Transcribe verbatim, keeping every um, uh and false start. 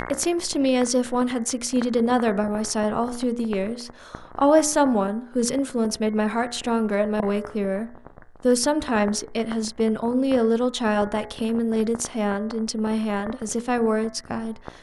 It seems to me as if one had succeeded another by my side all through the years, always someone whose influence made my heart stronger and my way clearer, though sometimes it has been only a little child that came and laid its hand into my hand as if I were its guide,